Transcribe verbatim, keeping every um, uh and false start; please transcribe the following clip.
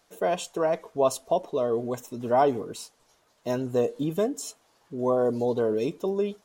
The fast track was popular with drivers, and the events were moderately